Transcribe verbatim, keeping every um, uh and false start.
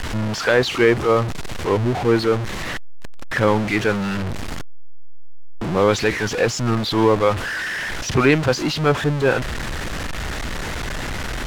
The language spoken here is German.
Skyscraper oder Hochhäuser. Kaum geht dann mal was Leckeres essen und so, aber das Problem, was ich immer finde an